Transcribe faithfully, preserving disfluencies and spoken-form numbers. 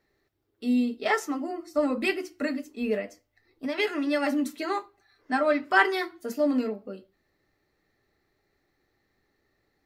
И я смогу снова бегать, прыгать и играть. И, наверное, меня возьмут в кино на роль парня со сломанной рукой.